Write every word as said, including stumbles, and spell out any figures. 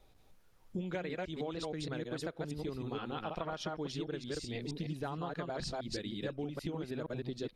Ungarelli vuole esprimere questa condizione umana attraverso poesie brevissime, utilizzando anche versi liberi, l'abolizione della palleggiatura